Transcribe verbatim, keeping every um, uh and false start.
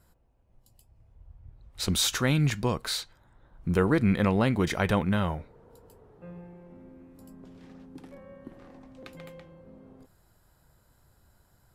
Some strange books. They're written in a language I don't know.